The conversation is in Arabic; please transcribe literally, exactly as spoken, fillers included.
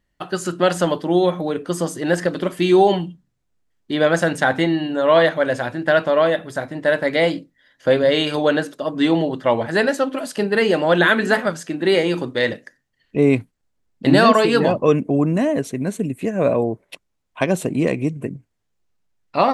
قصه مرسى مطروح والقصص الناس كانت بتروح في يوم، يبقى مثلا ساعتين رايح ولا ساعتين ثلاثه رايح وساعتين ثلاثه جاي. فيبقى ايه، هو الناس بتقضي يوم وبتروح زي الناس اللي بتروح اسكندريه. ما هو اللي عامل زحمه في اسكندريه ايه، خد بالك، ايه؟ ان هي الناس اللي قريبه. والناس الناس اللي فيها او حاجه سيئه جدا. اه